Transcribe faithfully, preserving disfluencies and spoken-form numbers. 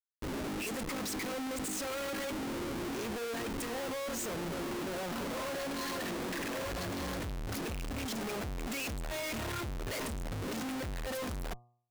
Here the cops come inside, evil like devils on the floor.